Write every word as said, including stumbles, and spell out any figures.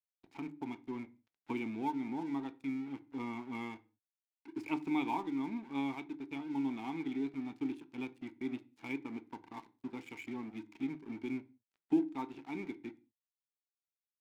Transformation heute Morgen im Morgenmagazin äh, äh, das erste Mal wahrgenommen, äh, hatte bisher immer nur Namen gelesen und natürlich relativ wenig Zeit damit verbracht zu recherchieren, wie es klingt, und bin hochgradig angefixt.